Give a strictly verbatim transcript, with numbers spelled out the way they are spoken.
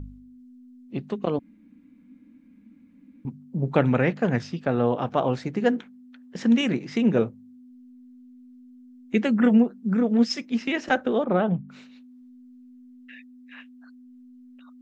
Itu kalau bukan mereka nggak sih? Kalau apa All City kan sendiri, single. Itu grup mu grup musik isinya satu orang.